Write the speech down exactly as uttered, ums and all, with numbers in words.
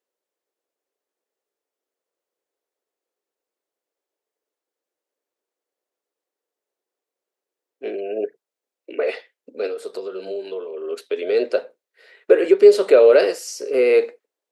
Mm, bue bueno, eso todo el mundo lo lo experimenta. Pero yo pienso que ahora es, eh